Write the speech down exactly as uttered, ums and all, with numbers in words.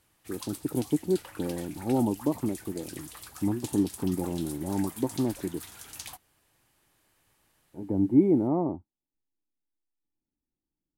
هي الفكرة فكرة آه، هو مطبخنا كده يعني، المطبخ الاسكندراني اللي هو مطبخنا كده. جامدين اه.